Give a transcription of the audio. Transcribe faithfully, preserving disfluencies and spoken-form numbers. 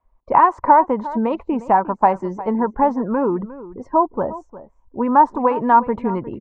To ask Carthage to make these sacrifices in her present mood is hopeless. We must await an opportunity.